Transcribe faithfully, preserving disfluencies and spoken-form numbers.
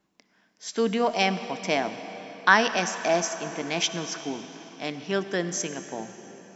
Studio M Hotel, I S S International School and Hilton Singapore.